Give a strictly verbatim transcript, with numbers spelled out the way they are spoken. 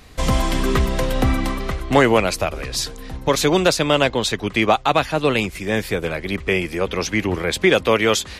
Muy buenas tardes. Por segunda semana consecutiva ha bajado la incidencia de la gripe y de otros virus respiratorios